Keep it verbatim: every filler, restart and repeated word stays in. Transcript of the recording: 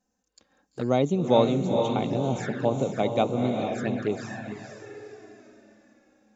The rising volumes in China are supported by government incentives.